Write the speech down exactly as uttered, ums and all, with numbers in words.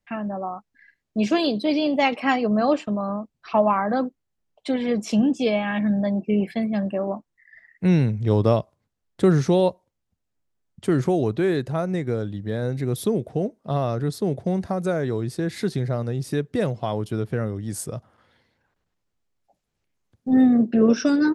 看的了。你说你最近在看，有没有什么好玩儿的，就是情节呀、什么的，你可以分享给我。嗯，有的，就是说，就是说我对他那个里边这个孙悟空啊，这孙悟空他在有一些事情上的一些变化，我觉得非常有意思啊。嗯，比如说呢？